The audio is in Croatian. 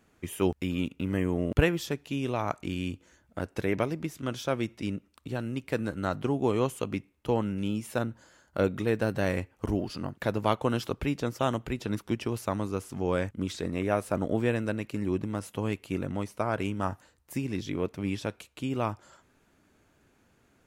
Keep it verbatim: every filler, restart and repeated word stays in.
su i imaju previše kila i a, trebali bi smršaviti. Ja nikad na drugoj osobi to nisam a, gleda da je ružno. Kad ovako nešto pričam, stvarno pričam isključivo samo za svoje mišljenje. Ja sam uvjeren da nekim ljudima stoje kile. Moj stari ima cijeli život višak kila.